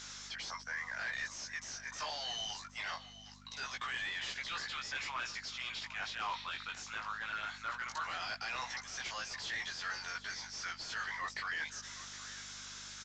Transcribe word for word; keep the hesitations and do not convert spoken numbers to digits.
or something. Uh, it's it's it's all, you know, the liquidity issue. It goes to a centralized exchange to cash out. Like that's never gonna never gonna work. Well, I, I don't think the centralized exchanges are in the business of serving North Koreans.